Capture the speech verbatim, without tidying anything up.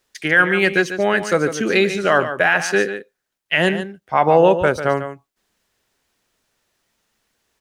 scare me at this point. So the two aces are Bassett and Pablo Lopez, Tone.